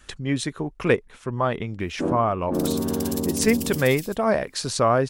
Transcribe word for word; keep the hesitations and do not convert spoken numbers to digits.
musical click from my English fire locks. It seemed to me that I exercised